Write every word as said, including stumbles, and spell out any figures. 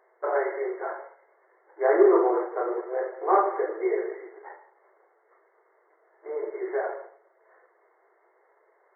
aiheita. Ja ilmoittamisemme lapsen mieleisille. Niin isä